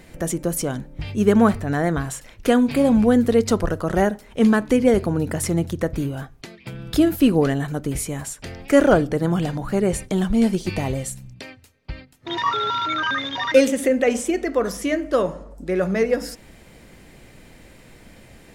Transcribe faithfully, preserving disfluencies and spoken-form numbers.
esta situación y demuestran además que aún queda un buen trecho por recorrer en materia de comunicación equitativa. ¿Quién figura en las noticias? ¿Qué rol tenemos las mujeres en los medios digitales? El sesenta y siete por ciento de los medios